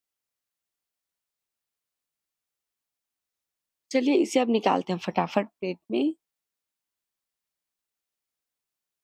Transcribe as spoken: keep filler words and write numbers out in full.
चलिए इसे अब निकालते हैं फटाफट प्लेट में।